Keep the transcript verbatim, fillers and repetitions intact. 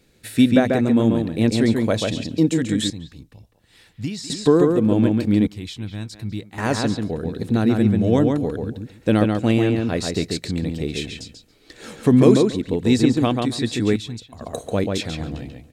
feedback in the moment, answering questions, introducing people. These spur-of-the-moment communication events can be as important, if not even more important, than our planned high-stakes communications. For most people, these impromptu situations are quite challenging.